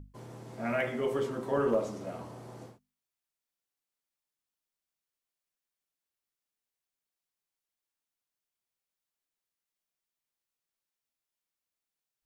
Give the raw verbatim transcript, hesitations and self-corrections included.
And I can go for some recorder lessons now.